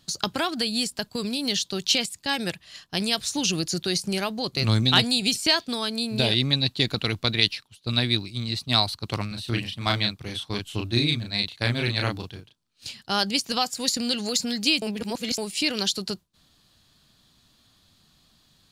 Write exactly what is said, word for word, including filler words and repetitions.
А правда, есть такое мнение, что часть камер не обслуживается, то есть не работает. Именно... Они висят, но они не... Да, именно те, которые подрядчик установил и не снял, с которым на сегодняшний момент происходят суды, именно эти камеры не работают. двести двадцать восемь ноль восемь ноль девять, эфир, у нас что-то